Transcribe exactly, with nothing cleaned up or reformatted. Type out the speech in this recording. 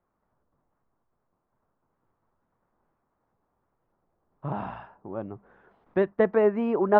Ah, bueno. Pe- te pedí una